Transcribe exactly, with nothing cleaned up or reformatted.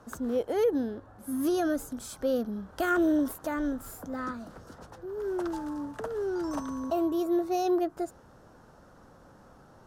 Müssen wir üben? Wir müssen schweben. Ganz, ganz leicht. In diesem Film gibt es